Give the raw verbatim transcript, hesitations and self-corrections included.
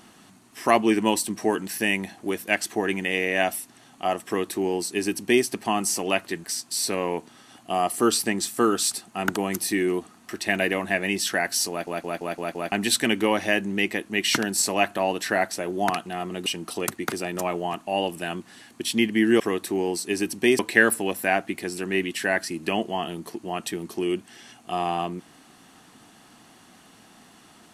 probably the most important thing with exporting an A A F out of Pro Tools is it's based upon selected. So uh, first things first, I'm going to pretend I don't have any tracks select. Like, like, like, like, like. I'm just going to go ahead and make it, make sure and select all the tracks I want. Now I'm going to go and click because I know I want all of them. But you need to be real. Pro Tools is it's based. Careful with that because there may be tracks you don't want to want to include. Um,